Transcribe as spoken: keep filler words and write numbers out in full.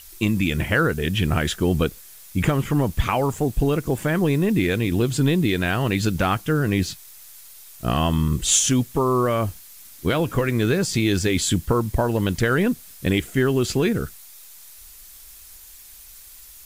Indian heritage in high school, but he comes from a powerful political family in India, and he lives in India now, and he's a doctor, and he's um, super, uh, well, according to this, he is a superb parliamentarian and a fearless leader.